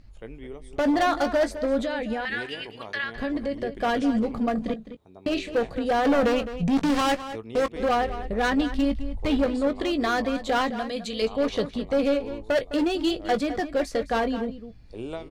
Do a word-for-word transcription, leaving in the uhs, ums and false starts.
पंद्रह अगस्त दो हज़ार ग्यारह की उत्तराखंड के तत्कालीन मुख्यमंत्री रमेश पोखरियाल और दीदीहाट, कोटद्वार, रानीखेत ते यमुनोत्री ना दे चार नवे जिले घोषित किए हैं, पर इन्हें अजय तक सरकारी रूप